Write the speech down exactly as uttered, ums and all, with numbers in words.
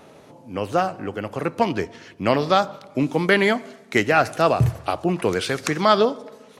nos da lo que nos corresponde. No nos da un convenio que ya estaba a punto de ser firmado